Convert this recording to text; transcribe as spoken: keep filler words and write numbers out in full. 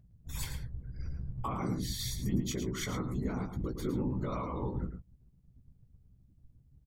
Azi, din cenușa înviat, bătrânul Gaur.